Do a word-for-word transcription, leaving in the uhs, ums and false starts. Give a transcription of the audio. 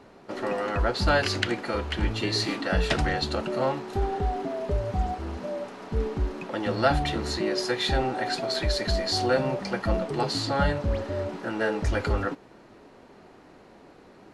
From our website, simply go to j c dash r b s dot com. On your left you'll see a section Xbox three sixty Slim. Click on the plus sign and then click on